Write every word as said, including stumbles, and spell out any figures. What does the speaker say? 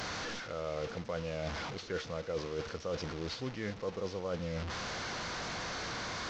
Компания успешно оказывает консалтинговые услуги по образованию.